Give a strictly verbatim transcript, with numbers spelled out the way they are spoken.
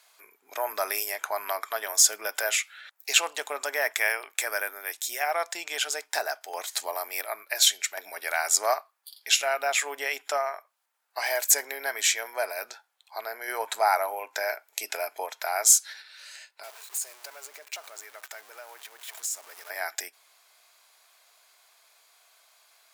ronda lények vannak, nagyon szögletes, és ott gyakorlatilag el kell keveredned egy kijáratig, és az egy teleport valamiért, ez sincs megmagyarázva, és ráadásul ugye itt a, a hercegnő nem is jön veled, hanem ő ott vár, ahol te kiteleportálsz. Tehát szerintem ezeket csak azért rakták bele, hogy, hogy hosszabb legyen a játék.